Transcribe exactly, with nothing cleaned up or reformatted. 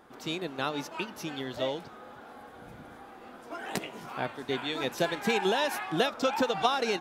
And now he's eighteen years old. After debuting at seventeen, left, left hook to the body. And